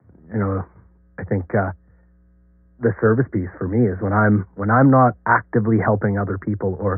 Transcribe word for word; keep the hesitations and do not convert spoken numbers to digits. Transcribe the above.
you know, I think uh, the service piece for me is when I'm when I'm not actively helping other people or